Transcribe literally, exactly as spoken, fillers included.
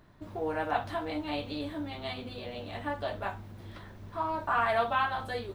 ครูแล้วแบบทำยังไงดีทำยังไงดีอะไรเงี้ยถ้าเกิดแบบพ่อตายแล้วบ้านเราจะอยู่